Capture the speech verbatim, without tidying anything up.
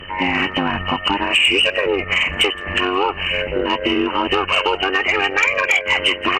あとは心静かに実感を待てるほど大人ではないので、実は